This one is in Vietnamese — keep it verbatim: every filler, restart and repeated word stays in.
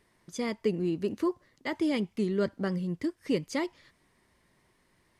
tra Tỉnh ủy Vĩnh Phúc đã thi hành kỷ luật bằng hình thức khiển trách